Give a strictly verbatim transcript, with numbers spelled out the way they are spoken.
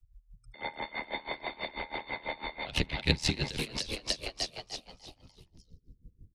I think you can see the difference.